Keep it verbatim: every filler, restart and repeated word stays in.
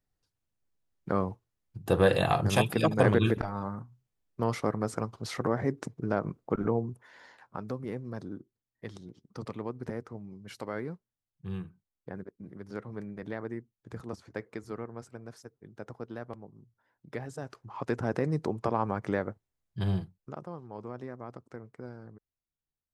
اه. انت بقى يعني مش عارف ممكن ليه اكتر من نقابل غير. بتاع اتناشر مثلا خمستاشر واحد، لا كلهم عندهم يا اما ال- التطلبات بتاعتهم مش طبيعية. امم. يعني بت- بالنسبة لهم إن اللعبة دي بتخلص في تكة زرار مثلا، نفسك أنت تاخد لعبة م- جاهزة تقوم حاططها تاني تقوم طالعة معاك لعبة. امم. لا طبعا الموضوع ليه أبعاد أكتر من كده.